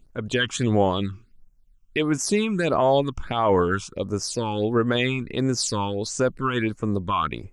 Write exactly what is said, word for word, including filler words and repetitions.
Objection one. It would seem that all the powers of the soul remain in the soul separated from the body.